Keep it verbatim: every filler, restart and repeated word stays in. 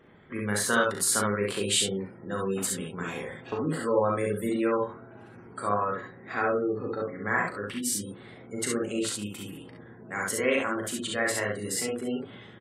Be messed up, it's summer vacation, no need to make my hair. A week ago I made a video called How to Hook Up Your Mac or P C into an H D T V. Now today I'm going to teach you guys how to do the same thing